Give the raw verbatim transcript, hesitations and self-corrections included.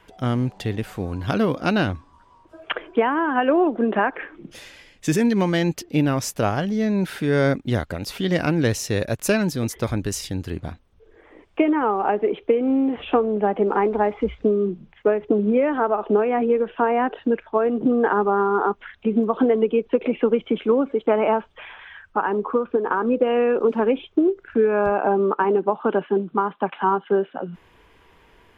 am Telefon. Hallo, Anna. Ja, hallo, guten Tag. Sie sind im Moment in Australien für ja, ganz viele Anlässe. Erzählen Sie uns doch ein bisschen drüber. Genau, also ich bin schon seit dem einunddreißigsten zwölften hier, habe auch Neujahr hier gefeiert mit Freunden, aber ab diesem Wochenende geht es wirklich so richtig los. Ich werde erst bei einem Kurs in Armidale unterrichten für ähm, eine Woche. Das sind Masterclasses, also